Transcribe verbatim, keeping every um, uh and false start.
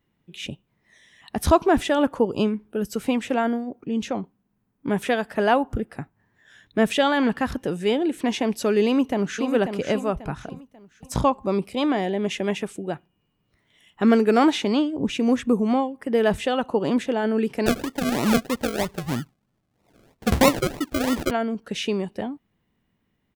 רגשי. הצחוק מאפשר לקוראים ולצופים שלנו לנשום. מאפשר הקלה ופריקה. מאפשר להם לקחת אוויר לפני שהם צוללים איתנו שוב אל הכאב והפחד. הצחוק במקרים האלה משמש הפוגה. המנגנון השני הוא שימוש בהומור כדי לאפשר לקוראים שלנו להיכנס איתנו עמוק יותר לתהום. ככל שהסיפורים שלנו קשים יותר,